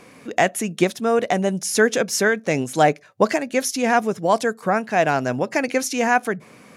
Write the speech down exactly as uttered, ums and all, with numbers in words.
Etsy gift mode and then search absurd things like, what kind of gifts do you have with Walter Cronkite on them? What kind of gifts do you have for